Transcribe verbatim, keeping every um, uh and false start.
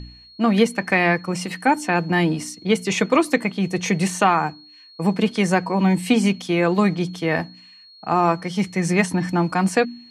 Ну, есть такая классификация, одна из. Есть еще просто какие-то чудеса, вопреки законам физики, логики, каких-то известных нам концептов.